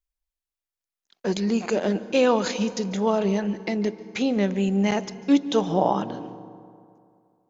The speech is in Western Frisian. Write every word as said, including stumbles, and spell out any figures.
It like in eeuwichheid te duorjen en de pine wie net út te hâlden.